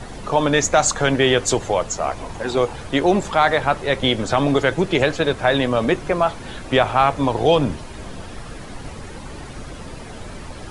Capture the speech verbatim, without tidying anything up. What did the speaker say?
gekommen ist, das können wir jetzt sofort sagen. Also die Umfrage hat ergeben, es haben ungefähr gut die Hälfte der Teilnehmer mitgemacht, wir haben rund